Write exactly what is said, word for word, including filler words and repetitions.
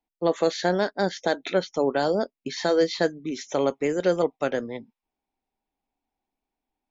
La façana ha estat restaurada i s'ha deixat vista la pedra del parament.